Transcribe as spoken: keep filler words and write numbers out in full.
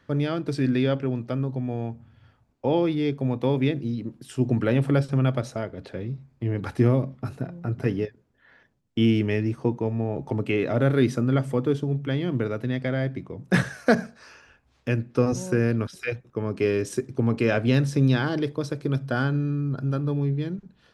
bajoneado, entonces le iba preguntando como, oye, como todo bien, y su cumpleaños fue la semana pasada, ¿cachai? Y me pateó hasta, hasta ayer. Y me dijo como, como que ahora revisando la foto de su cumpleaños, en verdad tenía cara de pico. Oh, Entonces, no sé, como que, se- como que habían señales, cosas que no estaban andando muy bien.